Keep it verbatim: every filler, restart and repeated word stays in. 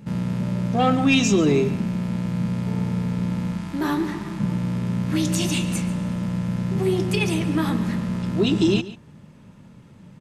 Ron Weasley. Mom, we did it. We did it, Mom. We?